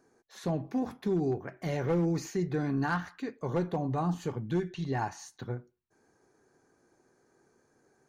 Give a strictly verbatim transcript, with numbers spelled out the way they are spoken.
Son pourtour est rehaussé d'un arc retombant sur deux pilastres.